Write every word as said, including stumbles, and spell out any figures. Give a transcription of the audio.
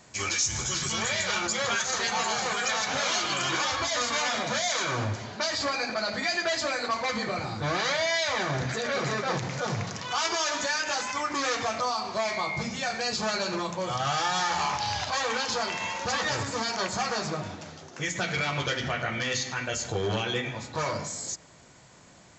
Best one bana, pigeni best one makofi bana. Kama unaenda studio ukatoa ngoma, pigia best one makofi. Ah. Oh, best one. Pigia sisi hata fathers bana. Instagram utanipata mesh underscore wallen of course.